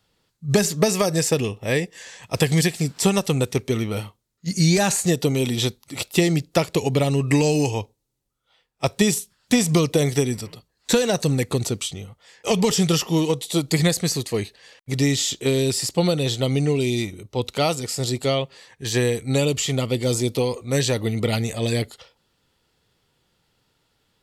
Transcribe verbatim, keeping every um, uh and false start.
bez, bezvádne sedl, hej? A tak mi řekni, co na tom netrpělivého? Jasne to mieli, že chtějí mít takto obranu dlouho. A ty, ty byl ten, který toto. Co je na tom nekoncepčního? Odbočím trošku od těch nesmyslů tvojich. Když e, si vzpomeneš na minulý podcast, jak jsem říkal, že nejlepší na Vegas je to, ne, že jak oni brání, ale jak